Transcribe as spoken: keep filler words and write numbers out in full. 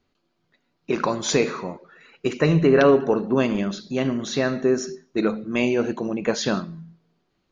El Consejo está integrado por dueños y anunciantes de los medios de comunicación.